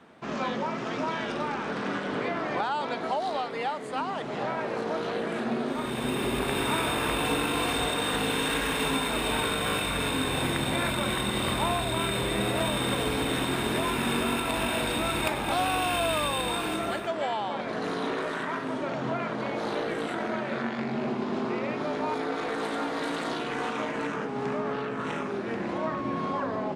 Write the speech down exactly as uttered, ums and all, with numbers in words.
Wow, Nicole on the outside.